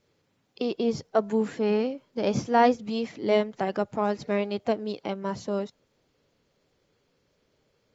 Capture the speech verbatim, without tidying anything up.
It is a buffet. There is sliced beef, lamb, tiger prawns, marinated meat and mussels.